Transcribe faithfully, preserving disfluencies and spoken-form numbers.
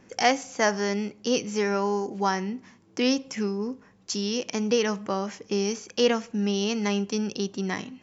S seven eight zero one three two G and date of birth is eight of May nineteen eighty nine